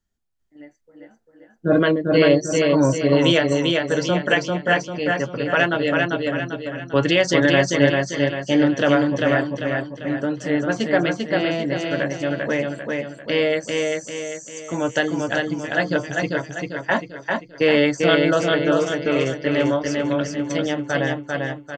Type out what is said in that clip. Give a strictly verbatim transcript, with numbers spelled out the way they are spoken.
Normalmente es como que de días, de días, pero son prácticas que te preparan obviamente. Podrías llegar a ser en un trabajo, un trabajo real. Entonces, básicamente, la exploración pues, es como tal, como tal, geofísica, que son los métodos que tenemos, que nos enseñan para